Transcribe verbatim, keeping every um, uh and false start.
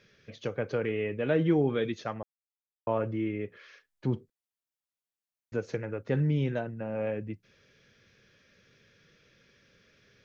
ex giocatori della Juve, diciamo, un po' di tutte le azioni date al Milan, eh, di